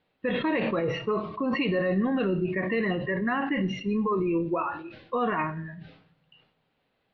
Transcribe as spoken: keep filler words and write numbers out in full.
Per fare questo, considera il numero di catene alternate di simboli uguali, o run.